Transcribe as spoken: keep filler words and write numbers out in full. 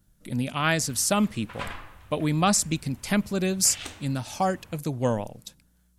in the eyes of some people, but we must be contemplatives in the heart of the world.